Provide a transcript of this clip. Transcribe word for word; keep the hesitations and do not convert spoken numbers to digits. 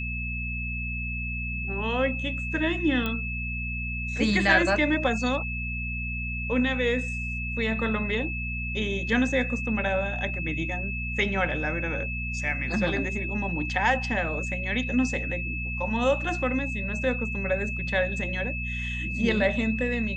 Ay, qué extraño. Es Sí, que, la ¿sabes verdad, qué me pasó? Una vez fui a Colombia y yo no estoy acostumbrada a que me digan señora, la verdad. O sea, me suelen ajá. decir como muchacha o señorita, no sé, de, como de otras formas y no estoy acostumbrada a escuchar el señora. Y la Sí. gente de mi